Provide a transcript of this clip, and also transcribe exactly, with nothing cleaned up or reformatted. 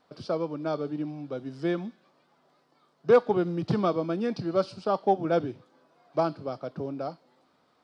tusaba bonna ababirimu babiveemu beekube mu mitima bamanye nti bye basusaako obulabe bantu ba Katonda